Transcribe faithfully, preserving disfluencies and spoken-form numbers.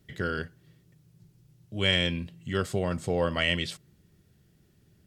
when you're four and four and Miami's